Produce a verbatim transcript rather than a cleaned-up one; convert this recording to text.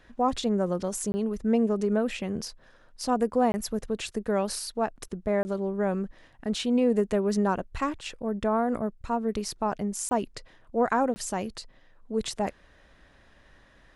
watching the little scene with mingled emotions, saw the glance with which the girl swept the bare little room, and she knew that there was not a patch or darn or poverty spot in sight, or out of sight, which that